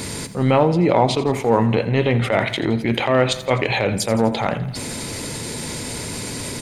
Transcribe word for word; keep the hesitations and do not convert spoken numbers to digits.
Rammellzee also performed at Knitting Factory with guitarist Buckethead several times.